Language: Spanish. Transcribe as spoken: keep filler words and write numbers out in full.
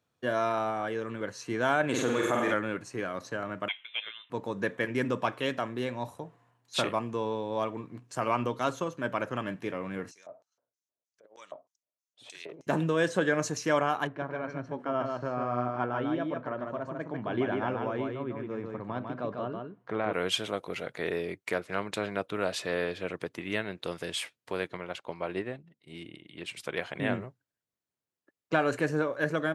ya he ido a la universidad, ni soy muy fan de ir a la universidad. O sea, me parece un poco, dependiendo para qué también, ojo, salvando, sí. algún, salvando casos, me parece una mentira la universidad. Pero bueno, sí. Dando eso, yo no sé si ahora hay carreras enfocadas a, a la I A, porque a lo mejor hasta te convalidan algo ahí, ¿no? Viniendo de informática o tal. Claro, esa es la cosa, que, que al final muchas asignaturas se, se repetirían, entonces puede que me las convaliden y, y eso estaría genial, mm. ¿no? Claro, es que es, eso, es lo que